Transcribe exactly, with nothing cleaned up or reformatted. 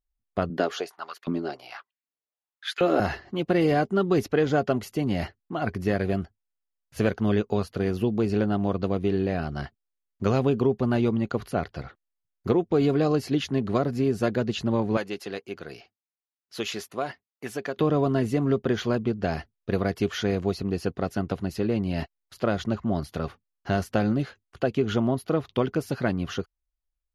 поддавшись на воспоминания. «Что, неприятно быть прижатым к стене, Марк Дервин?» Сверкнули острые зубы зеленомордого Виллиана, главы группы наемников Цартер. Группа являлась личной гвардией загадочного владетеля игры. Существа, из-за которого на Землю пришла беда, превратившая восемьдесят процентов населения в страшных монстров, а остальных — в таких же монстров, только сохранивших.